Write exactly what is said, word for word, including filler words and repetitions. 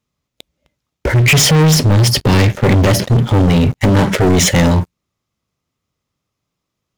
Purchasers must buy for investment only and not for resale.